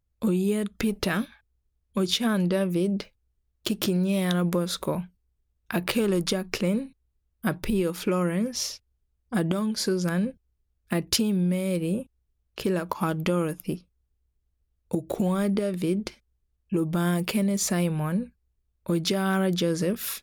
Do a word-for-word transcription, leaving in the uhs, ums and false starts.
Oyet Peter, Ochan David ki Kinyera Bosco, Akelo Jacqueline, Apio Florence, Adong Susan, Atim Mary ki Lakot Dorothy, Okwonga David, Lubanga Kenneth Simon, Ojara Joseph,